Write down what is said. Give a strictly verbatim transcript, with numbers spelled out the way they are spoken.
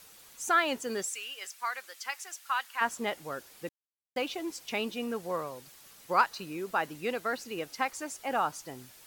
Science in the Sea is part of the Texas Podcast Network, the stations changing the world. Brought to you by the University of Texas at Austin.